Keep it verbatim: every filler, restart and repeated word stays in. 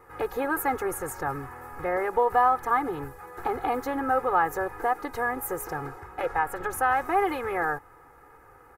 a keyless entry system, variable valve timing, an engine immobilizer theft deterrent system, a passenger side vanity mirror,